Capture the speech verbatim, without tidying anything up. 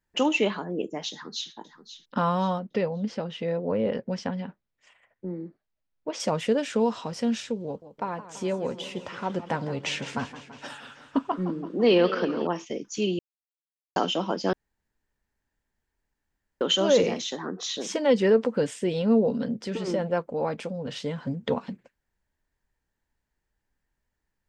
中学好像也在食堂吃饭，堂吃饭。啊，对，我们小学我也我想想，嗯，我小学的时候好像是我爸接我去他的单位吃饭。嗯，那也有可能。哇塞，记忆力小时候好像有时候是在对，食堂吃。现在觉得不可思议，因为我们就是现在嗯在国外中午的时间很短。